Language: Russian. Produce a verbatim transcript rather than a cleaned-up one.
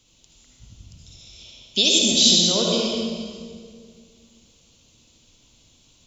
Песня Шиноби.